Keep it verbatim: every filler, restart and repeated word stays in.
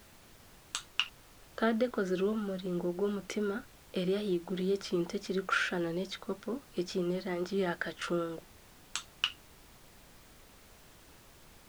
Kado ekozirwe omu muringo gw'omutima eri ahaiguru y'ekintu ekirikushushana n'ekikopo ekiine erangi ya kacungwa.